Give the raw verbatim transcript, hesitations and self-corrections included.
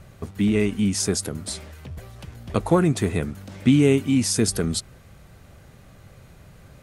of B A E Systems. According to him, B A E Systems